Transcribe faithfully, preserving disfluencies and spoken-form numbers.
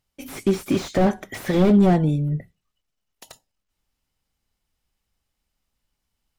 Sitz ist die Stadt Zrenjanin.